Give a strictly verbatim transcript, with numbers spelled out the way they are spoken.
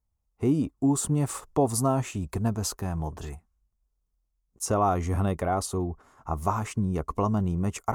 Její úsměv povznáší k nebeské modři. Celá žehne krásou a vášní jak plamenný meč